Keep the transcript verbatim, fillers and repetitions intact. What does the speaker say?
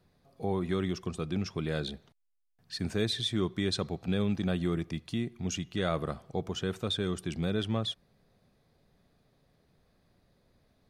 Ο Γιώργος Κωνσταντίνου σχολιάζει. Συνθέσεις οι οποίες αποπνέουν την αγιορητική μουσική άβρα, όπως έφτασε έως τις μέρες μας